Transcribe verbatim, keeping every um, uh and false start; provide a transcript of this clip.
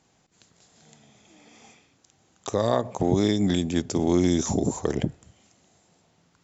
как выглядит выхухоль